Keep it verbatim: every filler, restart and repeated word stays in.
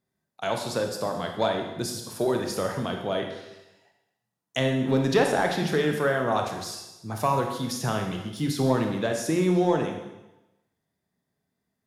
I also said start Mike White. This is before they started Mike White. And when the Jets actually traded for Aaron Rodgers, my father keeps telling me, he keeps warning me, that same warning,